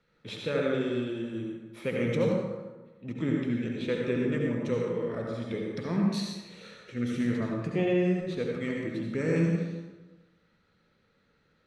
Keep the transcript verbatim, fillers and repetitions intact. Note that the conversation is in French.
J'étais allé faire un job. Du coup, j'ai terminé mon job à dix-huit heures trente. Je me suis rentré, j'ai pris un petit bain.